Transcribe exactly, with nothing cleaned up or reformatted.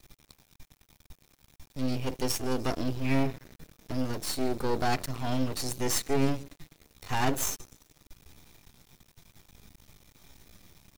and you hit this little button here, and lets you go back to home, which is this screen, pads.